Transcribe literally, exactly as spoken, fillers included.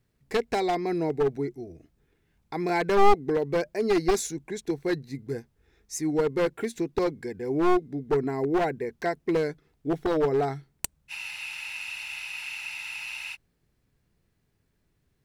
ke ta la menɔ bɔbɔe o. Ame aɖewo gblɔ be enye Yesu Kristo ƒe dzigbe si wɔe be kristotɔ geɖewo gbugbɔna wɔa ɖeka kple woƒe wɔla.